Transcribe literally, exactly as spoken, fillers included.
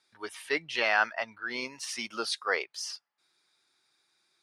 with fig jam and green seedless grapes.